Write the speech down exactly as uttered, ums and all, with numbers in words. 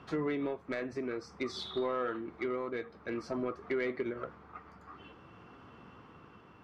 The rim of Manzinus is worn, eroded, and somewhat irregular.